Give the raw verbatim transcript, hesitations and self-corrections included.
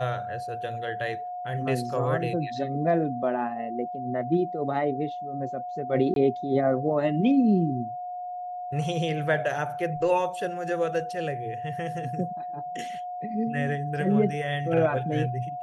ऐसा जंगल type undiscovered Amazon तो area. जंगल बड़ा है, लेकिन नदी तो भाई विश्व में सबसे बड़ी एक ही है, और वो है नील। नील, बट आपके दो ऑप्शन मुझे बहुत अच्छे लगे। नरेंद्र चलिए मोदी एंड कोई बात राहुल नहीं। गांधी।